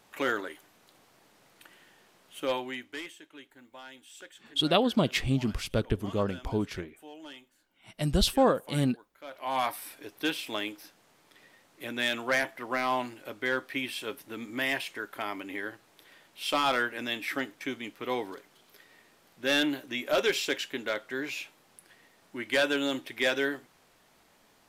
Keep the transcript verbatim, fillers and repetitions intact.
clearly. So we basically combined six. So that was my change in perspective so regarding poetry. And thus far, and cut off at this length, and then wrapped around a bare piece of the master common here, soldered, and then shrink tubing put over it. Then the other six conductors, we gathered them together